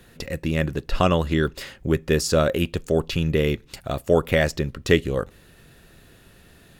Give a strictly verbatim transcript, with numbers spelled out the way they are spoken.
at the end of the tunnel here with this uh, eight to fourteen day uh, forecast in particular.